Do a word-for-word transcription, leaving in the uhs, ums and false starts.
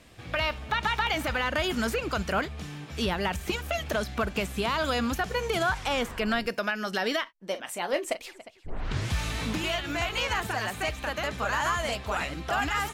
Prepárense para reírnos sin control y hablar sin filtros, porque si algo hemos aprendido es que no hay que tomarnos la vida demasiado en serio. Bienvenidas a la sexta temporada de Cuarentonas